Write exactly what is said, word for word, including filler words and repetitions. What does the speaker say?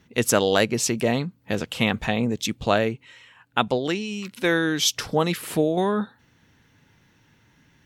It's a legacy game, has a campaign that you play. I believe there's twenty-four